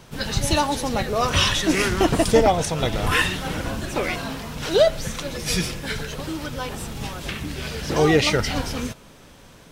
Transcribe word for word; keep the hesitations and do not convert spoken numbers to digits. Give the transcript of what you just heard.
C'est la rançon de la gloire. C'est la rançon de la gloire. Sorry. Oops. Who would like some water? Oh yeah, sure.